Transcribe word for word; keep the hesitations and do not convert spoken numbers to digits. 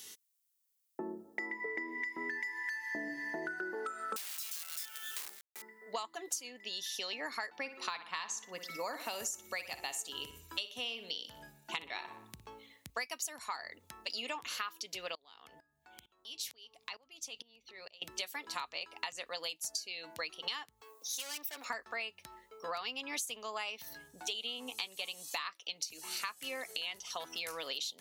Welcome to the Heal Your Heartbreak podcast with your host, Breakup Bestie, aka me, Kendra. Breakups are hard, but you don't have to do it alone. Each week, I will be taking you through a different topic as it relates to breaking up, healing from heartbreak, growing in your single life, dating, and getting back into happier and healthier relationships.